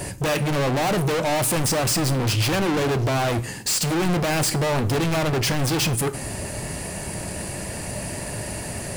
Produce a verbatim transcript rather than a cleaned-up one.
that, you know, a lot of their offense last season was generated by stealing the basketball and getting out of the transition for